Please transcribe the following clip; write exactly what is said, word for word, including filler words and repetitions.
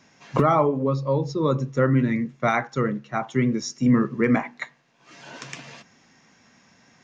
Grau was also a determining factor in capturing the steamer "Rimac".